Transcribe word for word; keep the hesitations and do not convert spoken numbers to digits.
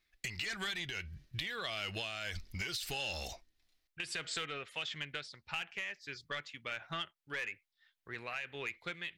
And get ready to D I Y this fall. This episode of the Flushing and Dustin podcast is brought to you by Hunt Ready. Reliable equipment